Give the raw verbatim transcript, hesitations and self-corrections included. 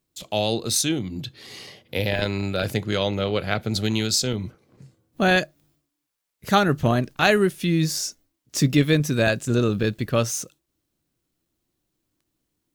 all assumed. And I think we all know what happens when you assume. Well, counterpoint, I refuse to give into that a little bit because